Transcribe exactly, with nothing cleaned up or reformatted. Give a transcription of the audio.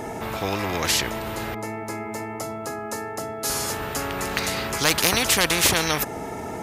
whole worship. Like any tradition of